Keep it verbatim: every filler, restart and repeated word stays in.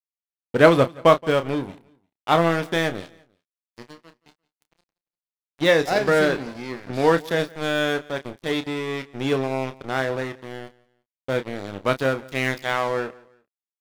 But that was a fucked up movie. I don't understand it. Yes, bro. Morris Chestnut, fucking K-Dig, Neil Long, Annihilation, fucking, and a bunch of other Terrence Howard.